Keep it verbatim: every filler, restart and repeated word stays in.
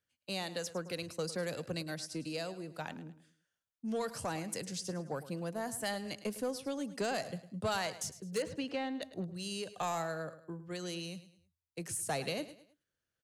And as we're getting closer to opening our studio, we've gotten more clients interested in working with us, and it feels really good. But this weekend, we are really excited